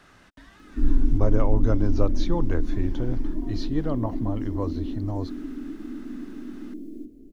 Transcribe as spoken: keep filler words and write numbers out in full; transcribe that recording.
Bei der Organisation der Fete ist jeder noch mal über sich hinaus